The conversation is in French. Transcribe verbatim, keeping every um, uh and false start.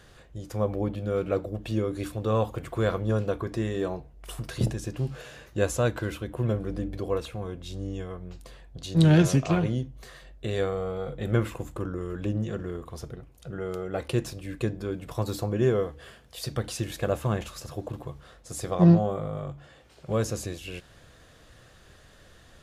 il tombe amoureux d'une de la groupie euh, Gryffondor, que du coup Hermione d'à côté est en full tristesse et tout. Il y a ça que je serais cool, même le début de relation euh, Ginny, euh, Ginny ouais, euh, Harry. Et, euh, et même je trouve que le, le comment ça s'appelle le, la quête du quête de, du prince de sang-mêlé, euh, tu sais pas qui c'est jusqu'à la fin et je trouve ça trop cool quoi. Ça c'est vraiment mm. euh, ouais ça c'est je...